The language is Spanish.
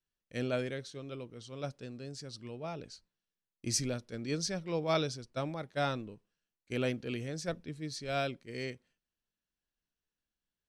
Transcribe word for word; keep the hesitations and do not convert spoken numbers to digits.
en la dirección de lo que son las tendencias globales. Y si las tendencias globales están marcando que la inteligencia artificial, que